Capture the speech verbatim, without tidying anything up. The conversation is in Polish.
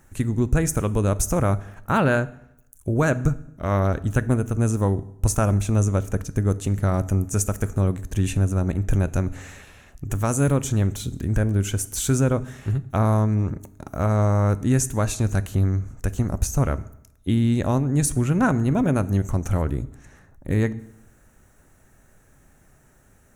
jak Google Play Store albo do App Store'a, ale web, i tak będę to nazywał, postaram się nazywać w trakcie tego odcinka ten zestaw technologii, który dzisiaj nazywamy internetem dwa zero, czy nie wiem, czy internet już jest trzy zero, mhm. um, uh, jest właśnie takim, takim App Store'em. I on nie służy nam, nie mamy nad nim kontroli. Jak